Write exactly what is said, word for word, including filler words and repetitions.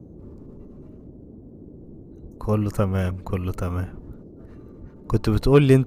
كله تمام كله تمام. كنت بتقول لي